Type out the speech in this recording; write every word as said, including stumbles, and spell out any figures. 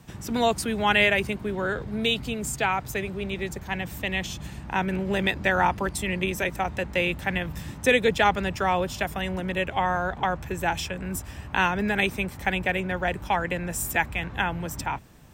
some looks we wanted. I think we were making stops. I think we needed to kind of finish um, and limit their opportunities. I thought that they kind of did a good job on the draw, which definitely limited our, our possessions. Um, and then I think kind of getting the red card in the second um, was tough.